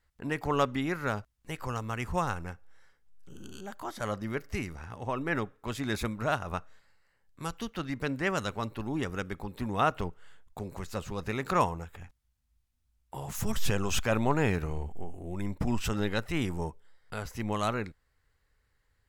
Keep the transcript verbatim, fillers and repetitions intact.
né con la birra né con la marijuana. La cosa la divertiva, o almeno così le sembrava, ma tutto dipendeva da quanto lui avrebbe continuato con questa sua telecronaca. O forse è lo schermo nero, o un impulso negativo a stimolare